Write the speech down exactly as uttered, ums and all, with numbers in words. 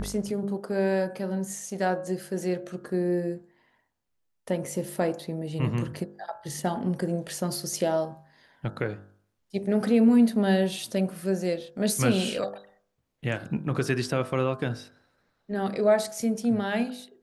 senti um pouco aquela necessidade de fazer porque tem que ser feito, imagina, Uhum. porque há pressão, um bocadinho de pressão social. Ok. Tipo, não queria muito, mas tenho que fazer. Mas sim, Mas, eu, yeah, nunca sentiste que estava fora de alcance. não, eu acho que senti mais